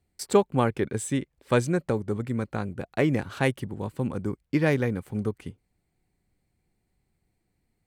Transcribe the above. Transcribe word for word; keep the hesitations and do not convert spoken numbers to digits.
Stock market ꯑꯁꯤ ꯐꯖꯅ ꯇꯧꯗꯕꯒꯤ ꯃꯇꯥꯡꯗ ꯑꯩꯅ ꯍꯥꯏꯈꯤꯕ ꯋꯥꯐꯝ ꯑꯗꯨ ꯏꯔꯥꯏ ꯂꯥꯏꯅ ꯐꯣꯡꯗꯣꯛꯈꯤ꯫